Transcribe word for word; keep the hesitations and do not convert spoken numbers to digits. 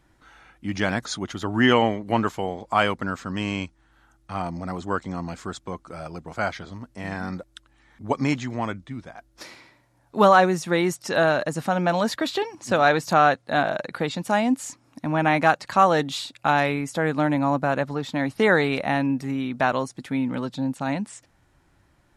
eugenics, which was a real wonderful eye-opener for me um, when I was working on my first book, uh, Liberal Fascism. And what made you want to do that? Well, I was raised uh, as a fundamentalist Christian, so I was taught uh, creation science. And when I got to college, I started learning all about evolutionary theory and the battles between religion and science.